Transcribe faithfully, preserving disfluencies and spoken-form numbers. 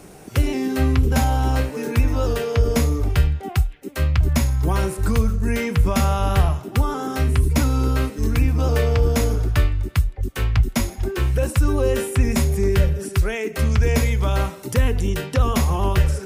In the river, once good river, once good river. The Suez system straight to the river, dirty dogs.